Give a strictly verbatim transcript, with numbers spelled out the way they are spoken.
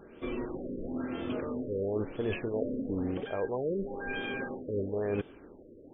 And finishing up the outline, and then